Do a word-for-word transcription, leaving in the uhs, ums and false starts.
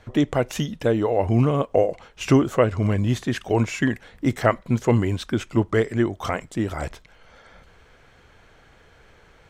Det parti, der i over hundrede år stod for et humanistisk grundsyn i kampen for menneskets globale ukrænkelige ret.